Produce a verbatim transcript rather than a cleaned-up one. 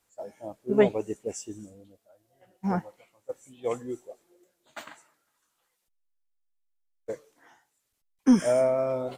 s'arrêter un peu, oui. On va déplacer le matériel, ouais. On va faire comme ça plusieurs lieux, quoi. Ouais. euh...